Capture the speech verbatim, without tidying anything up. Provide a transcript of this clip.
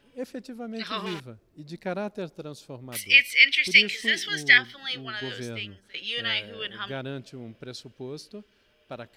efetivamente oh. viva e de caráter transformador. It's interesting because this was definitely one of those things that you and I who would hum- garante um pressuposto para